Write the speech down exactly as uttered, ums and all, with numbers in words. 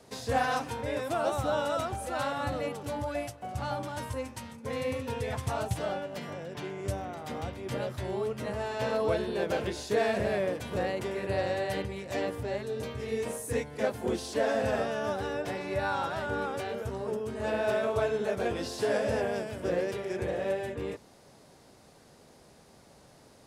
الشحن فصل زعلت واتقمصت من اللي حصل، يعني بخونها ولا بغشها، فاكراني قفلت السكة في وشها، يعني بخونها ولا بغشها، فاكراني